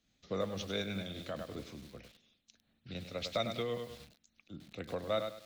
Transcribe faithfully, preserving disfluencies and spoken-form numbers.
podamos ver en el campo de fútbol. Mientras tanto, recordad